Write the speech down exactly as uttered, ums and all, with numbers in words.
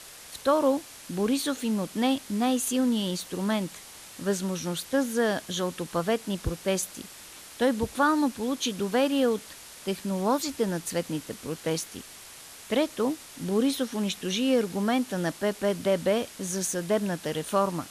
Второ, Борисов им отне най-силния инструмент – възможността за жълтопаветни протести. Той буквално получи доверие от технолозите на цветните протести. Трето, Борисов унищожи аргумента на Пе Пе Де Бе за съдебната реформа.